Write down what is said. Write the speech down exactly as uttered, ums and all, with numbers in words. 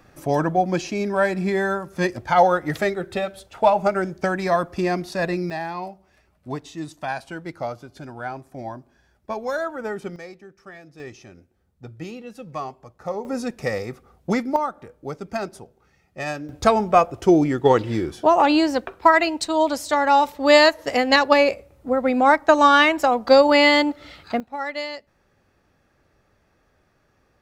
Affordable machine right here, power at your fingertips, twelve thirty R P M setting now, which is faster because it's in a round form. But wherever there's a major transition, the beat is a bump, a cove is a cave, we've marked it with a pencil. And tell them about the tool you're going to use. Well, I'll use a parting tool to start off with, and that way where we mark the lines, I'll go in and part it.